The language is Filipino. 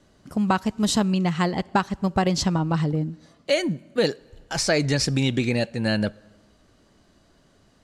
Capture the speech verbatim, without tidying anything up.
Kung bakit mo siya minahal at bakit mo pa rin siya mamahalin. And, well, aside dyan sa binibigyan natin na, na